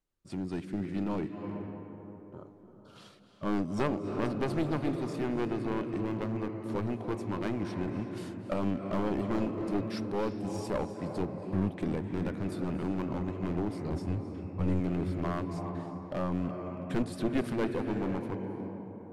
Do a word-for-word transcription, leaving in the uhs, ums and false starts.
Beziehungsweise ich fühle mich wie neu. Ja. Ähm, so, was, was mich noch interessieren würde, so, ich meine, wir haben da vorhin kurz mal reingeschnitten, ähm, aber ich meine, so Sport, das ist ja auch wie so Blutgeleckt, ne? Da kannst du dann irgendwann auch nicht mehr loslassen, vor allem wenn du es magst. Ähm, könntest du dir vielleicht auch irgendwann mal vorstellen,